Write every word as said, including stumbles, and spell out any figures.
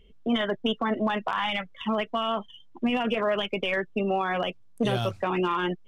you know, the week went, went by and I'm kind of like, well, maybe I'll give her like a day or two more, like, who knows yeah. what's going on.